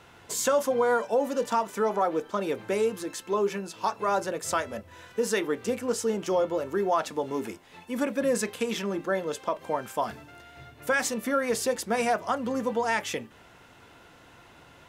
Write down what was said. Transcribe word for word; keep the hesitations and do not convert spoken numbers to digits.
Self-aware, over-the-top thrill ride with plenty of babes, explosions, hot rods, and excitement. This is a ridiculously enjoyable and rewatchable movie, even if it is occasionally brainless popcorn fun. Fast and Furious six may have unbelievable action,